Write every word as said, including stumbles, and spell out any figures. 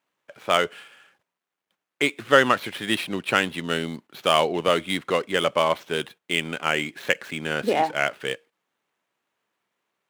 So it's very much a traditional changing room style, although you've got Yellow Bastard in a sexy nurse's yeah. outfit.